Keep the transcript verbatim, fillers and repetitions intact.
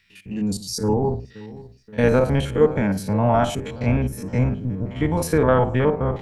pedindo que você ouve, é exatamente o que eu penso. Eu não acho que tem, tem... O que você vai ouvir é o